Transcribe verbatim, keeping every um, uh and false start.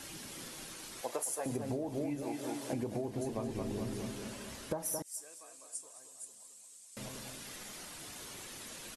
Und das ist ein Gebot Jesu, ein Gebot des Evangeliums. Das sich selber einmal zu eigen zu machen.